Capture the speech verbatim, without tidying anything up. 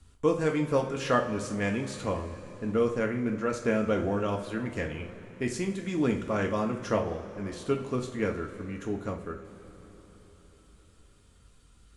Both having felt the sharpness of Manning's tongue, and both having been dressed down by Warrant Officer McKenney, they seemed to be linked by a bond of trouble, and they stood close together for mutual comfort.